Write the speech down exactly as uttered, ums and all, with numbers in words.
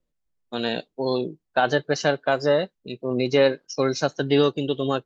মানে ওই কাজের প্রেশার কাজে কিন্তু নিজের শরীর স্বাস্থ্যের দিকেও কিন্তু তোমার